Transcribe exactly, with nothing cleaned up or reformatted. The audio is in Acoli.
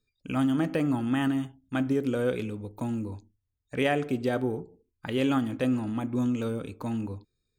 Lonyo me ter ngom mene madit loyo i lobo Congo. Real ki Jabu aye lonyo ter ngom madwong loyo i Congo.